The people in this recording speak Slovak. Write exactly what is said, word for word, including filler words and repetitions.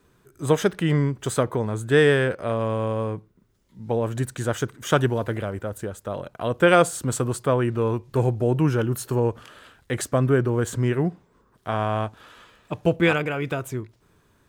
So všetkým, čo sa okolo nás deje, uh, bola vždycky za všetk- všade bola tá gravitácia stále. Ale teraz sme sa dostali do toho bodu, že ľudstvo expanduje do vesmíru a... A popiera a, gravitáciu.